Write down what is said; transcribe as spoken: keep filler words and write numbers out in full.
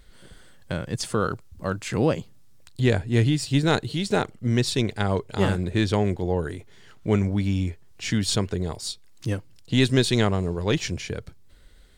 Uh, it's for our, our joy. Yeah, yeah. He's he's not he's not missing out yeah. on his own glory when we choose something else. Yeah, he is missing out on a relationship,